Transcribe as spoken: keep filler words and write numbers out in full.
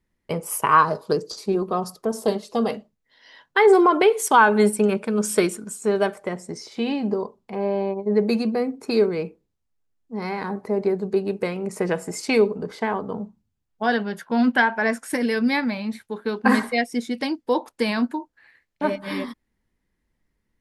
Pensar, refletir, eu gosto bastante também. Mas uma bem suavezinha, que eu não sei se você já deve ter assistido, é The Big Bang Theory, né? A teoria do Big Bang. Você já assistiu, do Sheldon? Olha, eu vou te contar, parece que você leu minha mente, porque eu comecei a assistir tem pouco tempo.